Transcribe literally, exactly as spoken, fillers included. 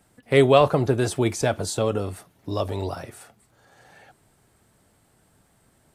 Hey, welcome to this week's episode of Loving Life.